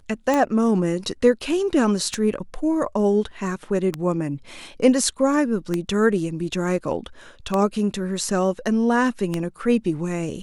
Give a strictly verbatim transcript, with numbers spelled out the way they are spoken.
At that moment, there came down the street a poor old half-witted woman, indescribably dirty and bedraggled, talking to herself and laughing in a creepy way.